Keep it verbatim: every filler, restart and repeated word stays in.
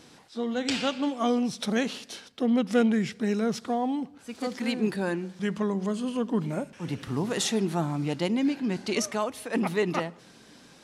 Så legger jeg noen alles trecht, damit wenn die Spieler kommen, sich das kriegen können. Die Pullover ist so gut, ne? Oh, die Pullover ist schön warm. Ja, den nehme ich mit. Die ist gut für den Winter.